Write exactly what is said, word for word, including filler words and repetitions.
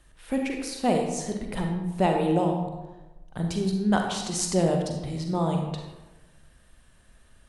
Frederick's face had become very long, and he was much disturbed in his mind.